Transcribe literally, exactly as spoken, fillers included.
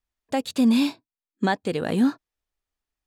また来てね。待ってるわよ。